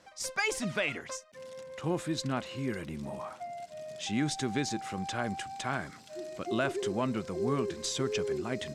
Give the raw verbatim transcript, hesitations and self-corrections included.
Space invaders! Toph is not here anymore. She used to visit from time to time, but left to wander the world in search of enlightenment.